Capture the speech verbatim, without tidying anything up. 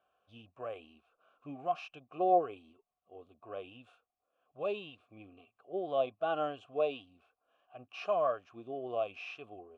ye brave, who rush to glory or the grave. Wave, Munich, all thy banners wave, and charge with all thy chivalry.